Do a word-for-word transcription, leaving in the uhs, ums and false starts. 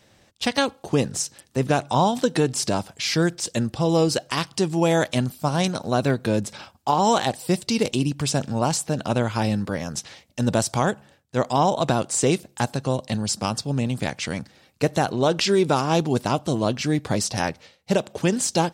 Check out Quince. They've got all the good stuff, shirts and polos, activewear, and fine leather goods, all at fifty to eighty percent less than other high-end brands. And the best part? They're all about safe, ethical, and responsible manufacturing. Get that luxury vibe without the luxury price tag. Hit up quince dot